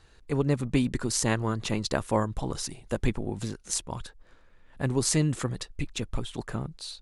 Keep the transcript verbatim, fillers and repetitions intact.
It will never be because San Juan changed our foreign policy that people will visit the spot, and will send from it picture postal cards.